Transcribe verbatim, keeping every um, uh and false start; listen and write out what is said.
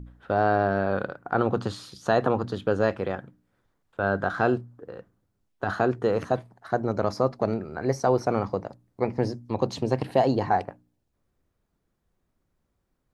فانا ما كنتش ساعتها ما كنتش بذاكر يعني. فدخلت دخلت خد خدنا دراسات، كنا لسه اول سنه ناخدها، كنت مز... ما كنتش مذاكر فيها اي حاجه.